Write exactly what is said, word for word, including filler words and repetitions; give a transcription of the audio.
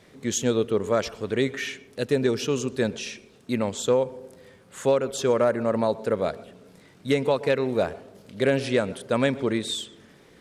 Que o senhor doutor Vasco Rodrigues atendeu os seus utentes, e não só, fora do seu horário normal de trabalho e em qualquer lugar, granjeando também por isso